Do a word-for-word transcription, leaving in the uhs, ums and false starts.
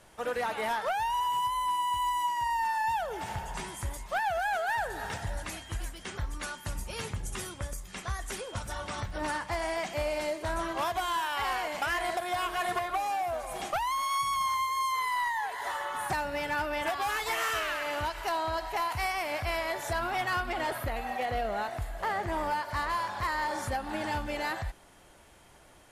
उधर आगे है Oba, mari beriakan ibu-ibu. Samina mina semuanya. Waka waka eh eh samina mina sanggarewa anu a a samina mina.